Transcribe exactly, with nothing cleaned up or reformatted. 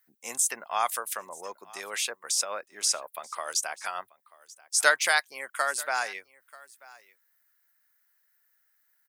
instant offer from a local dealership or sell it yourself on Cars dot com. Start tracking your car's value.